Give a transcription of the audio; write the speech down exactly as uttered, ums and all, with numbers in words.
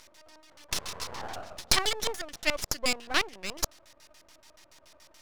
Challenges and threats to the environment